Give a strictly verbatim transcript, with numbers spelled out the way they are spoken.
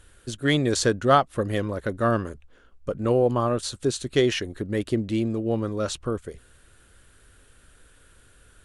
His greenness had dropped from him like a garment, but no amount of sophistication could make him deem the woman less perfect.